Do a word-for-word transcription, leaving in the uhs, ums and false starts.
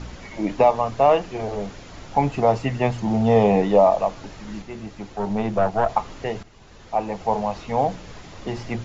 Davantage, euh, comme tu l'as si bien souligné, il y a la possibilité de se former, d'avoir accès à l'information et c'est